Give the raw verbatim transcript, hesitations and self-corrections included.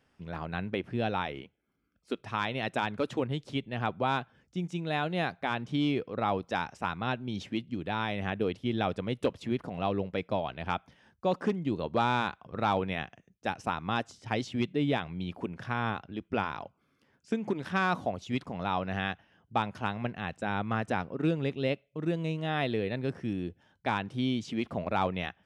เหล่านั้นไปเพื่ออะไรสุดท้ายเนี่ยอาจารย์ก็ชวนให้คิดนะครับว่าจริงๆแล้วเนี่ยการที่เราจะสามารถมีชีวิตอยู่ได้นะฮะโดยที่เราจะไม่จบชีวิตของเราลงไปก่อนนะครับก็ขึ้นอยู่กับว่าเราเนี่ยจะสามารถใช้ชีวิตได้อย่างมีคุณค่าหรือเปล่าซึ่งคุณค่าของชีวิตของเรานะฮะบางครั้งมันอาจจะมาจากเรื่องเล็กๆเรื่องง่ายๆเลยนั่นก็คือการที่ชีวิตของเราเนี่ย